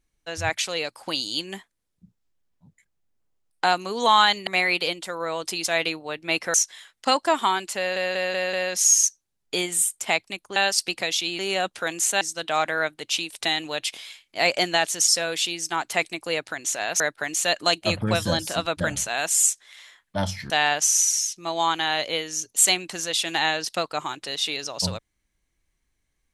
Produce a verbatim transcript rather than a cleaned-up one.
is actually a queen. Uh, Mulan married into royalty society would make her. Pocahontas is technically us because she's a princess, the daughter of the chieftain, which, and that's a, so she's not technically a princess or a princess, like the A equivalent princess. of a Yeah, princess. that's true. That's Moana is same position as Pocahontas. She is also Oh, a